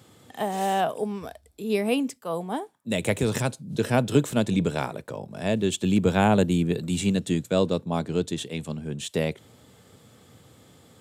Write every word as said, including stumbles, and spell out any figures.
uh, om hierheen te komen? Nee, kijk, er gaat, er gaat druk vanuit de liberalen komen. Hè? Dus de liberalen die, die zien natuurlijk wel dat Mark Rutte is een van hun sterk